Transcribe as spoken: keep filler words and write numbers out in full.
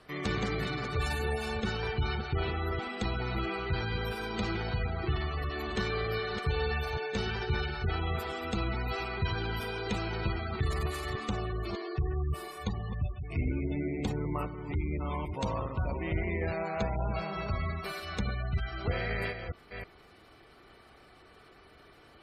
Il mattino porta via